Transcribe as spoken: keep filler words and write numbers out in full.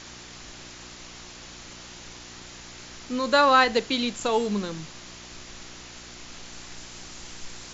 ну давай допилиться умным